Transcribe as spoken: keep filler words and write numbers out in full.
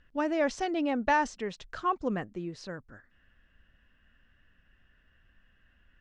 Why, they are sending ambassadors to compliment the usurper.